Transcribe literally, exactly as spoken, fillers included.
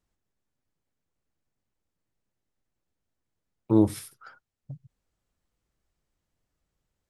Uf,